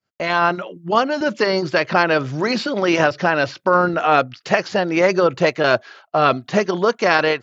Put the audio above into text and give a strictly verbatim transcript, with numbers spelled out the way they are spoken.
And one of the things that kind of recently has kind of spurred uh, Tech San Diego to take a um, take a look at it